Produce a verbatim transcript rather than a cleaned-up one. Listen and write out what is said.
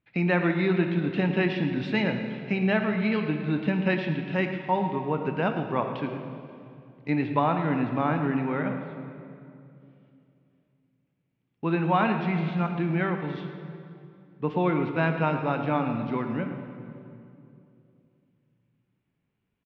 He never yielded to the temptation to sin. He never yielded to the temptation to take hold of what the devil brought to him, in his body or in his mind or anywhere else. Well, then why did Jesus not do miracles before he was baptized by John in the Jordan River?